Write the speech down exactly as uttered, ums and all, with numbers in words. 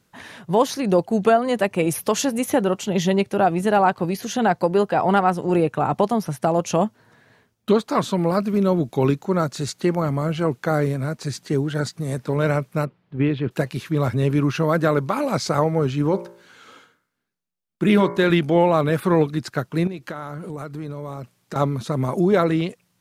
vošli do kúpeľne takej stošesťdesiatročnej žene, ktorá vyzerala ako vysušená kobylka, ona vás uriekla. A potom sa stalo čo? Dostal som ladvinovú koliku na ceste, moja manželka je na ceste úžasne tolerantná, vie, že v takých chvíľach nevyrušovať, ale bála sa o môj život. Pri hoteli bola nefrologická klinika Ladvinová, tam sa ma ujali